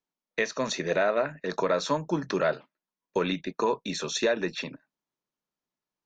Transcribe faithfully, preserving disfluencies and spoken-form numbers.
Es considerada el corazón cultural, político y social de China.